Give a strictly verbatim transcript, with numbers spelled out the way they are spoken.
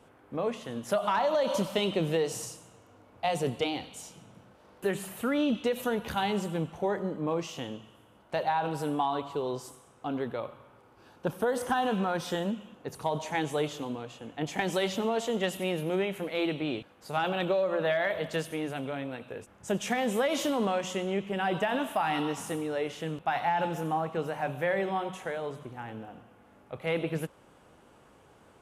motion. So I like to think of this as a dance. There's three different kinds of important motion that atoms and molecules undergo. The first kind of motion, it's called translational motion. And translational motion just means moving from A to B. So if I'm going to go over there, it just means I'm going like this. So translational motion you can identify in this simulation by atoms and molecules that have very long trails behind them. Okay? Because the